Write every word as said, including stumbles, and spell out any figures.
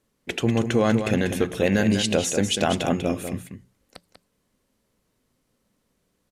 Elektromotoren können Verbrenner nicht aus dem Stand anwerfen.